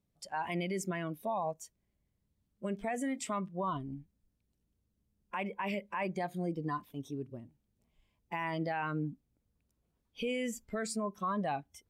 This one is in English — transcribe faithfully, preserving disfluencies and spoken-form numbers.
uh, and it is my own fault. When President Trump won, I, I, I definitely did not think he would win. And um, his personal conduct